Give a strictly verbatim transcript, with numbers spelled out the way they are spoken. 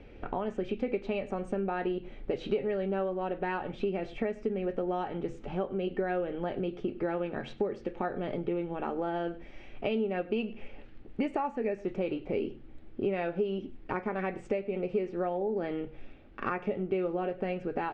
Honestly, she took a chance on somebody that she didn't really know a lot about, and she has trusted me with a lot and just helped me grow and let me keep growing our sports department and doing what I love. And, you know, big, this also goes to Teddy P. You know, he, I kind of had to step into his role, and I couldn't do a lot of things without